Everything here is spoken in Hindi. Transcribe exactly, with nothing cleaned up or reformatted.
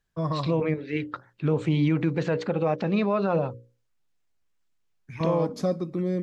हाँ हाँ स्लो हाँ। म्यूजिक, लोफी, यूट्यूब पे सर्च करो तो आता नहीं है बहुत ज्यादा। तो हाँ अच्छा, तो तुम्हें